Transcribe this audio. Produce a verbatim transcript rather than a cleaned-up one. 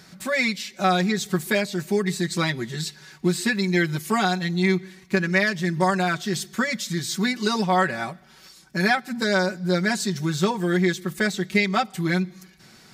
preach uh, his professor, forty-six languages, was sitting near the front, and you can imagine Barnabas just preached his sweet little heart out. And after the, the message was over, his professor came up to him